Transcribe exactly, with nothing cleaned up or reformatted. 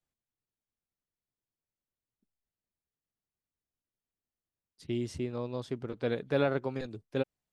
Sí, sí, no, no, sí, pero te, te la recomiendo. Te la